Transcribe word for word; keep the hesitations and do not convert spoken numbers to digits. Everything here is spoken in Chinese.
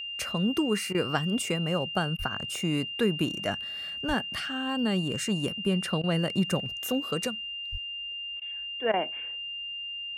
程度是完全没有办法去对比的。那它呢也是演变成为了一种综合症。对，